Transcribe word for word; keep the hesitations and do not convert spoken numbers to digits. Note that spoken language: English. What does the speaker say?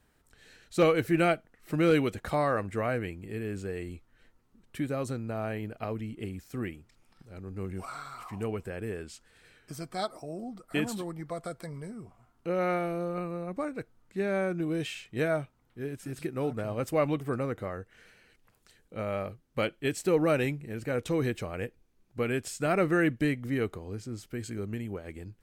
So if you're not familiar with the car I'm driving, it is a two thousand nine Audi A three. I don't know if you, wow. if you know what that is. Is it that old? I it's, remember when you bought that thing new. Uh, I bought it, a, yeah, newish. Yeah, it's it's getting old okay. now. That's why I'm looking for another car. Uh, but it's still running, and it's got a tow hitch on it. But it's not a very big vehicle. This is basically a mini wagon.